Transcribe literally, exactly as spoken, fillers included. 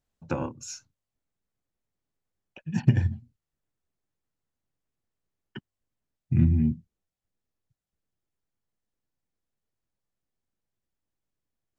Todos. Ujú.